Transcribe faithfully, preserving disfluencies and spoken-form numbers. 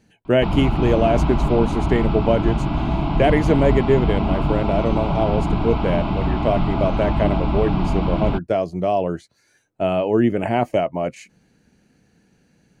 Brad Keithley, Alaskans for Sustainable Budgets. That is a mega dividend, my friend. I don't know how else to put that when you're talking about that kind of avoidance of one hundred thousand dollars uh, or even half that much.